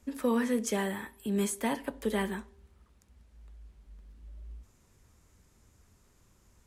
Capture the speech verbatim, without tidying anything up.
Fou assetjada i més tard capturada.